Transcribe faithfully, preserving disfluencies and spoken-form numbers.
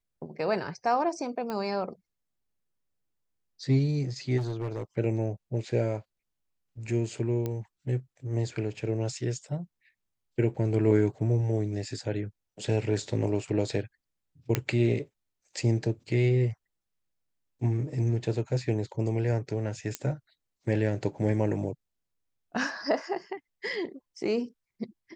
Como que bueno, a esta hora siempre me voy a dormir. Sí, sí, eso es verdad, pero no, o sea, yo solo me, me suelo echar una siesta, pero cuando lo veo como muy necesario, o sea, el resto no lo suelo hacer, porque siento que mm, en muchas ocasiones cuando me levanto de una siesta, me levanto como de mal humor. Sí,